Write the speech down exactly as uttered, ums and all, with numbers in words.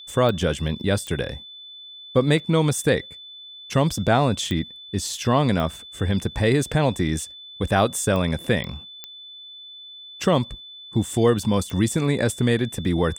fraud judgment yesterday. But make no mistake, Trump's balance sheet is strong enough for him to pay his penalties without selling a thing. Trump, who Forbes most recently estimated to be worth